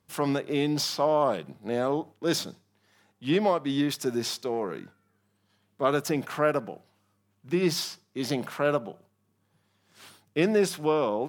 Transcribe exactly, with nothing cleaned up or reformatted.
from the inside. Now, listen, you might be used to this story, but it's incredible. This is incredible. In this world,